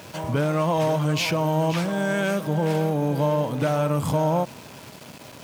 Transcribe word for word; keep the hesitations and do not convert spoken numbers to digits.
به راه شام غوغا در خواب